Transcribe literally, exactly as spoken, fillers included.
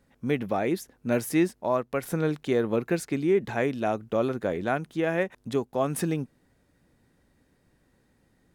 midwives, nurses और personal care workers के लिए ढाई लाख डॉलर का ऐलान किया है, जो काउंसलिंग